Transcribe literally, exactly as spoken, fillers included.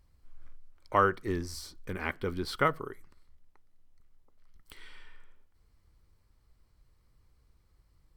art is an act of discovery.